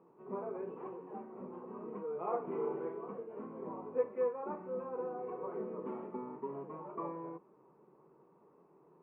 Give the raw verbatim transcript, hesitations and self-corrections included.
Aquí se queda la clara.